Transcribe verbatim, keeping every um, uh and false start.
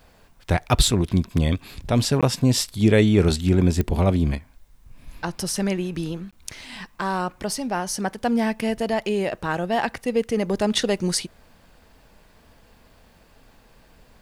v té absolutní tmě, tam se vlastně stírají rozdíly mezi pohlavími. A to se mi líbí. A prosím vás, máte tam nějaké teda i párové aktivity, nebo tam člověk musí